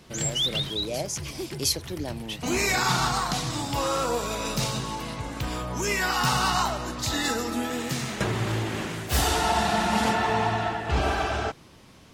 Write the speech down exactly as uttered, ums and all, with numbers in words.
De la vieillesse et surtout de l'amour. We are the world. We are the children.